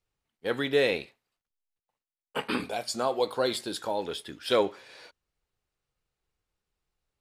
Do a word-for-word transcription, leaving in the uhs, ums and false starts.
every day. That's not what Christ has called us to. So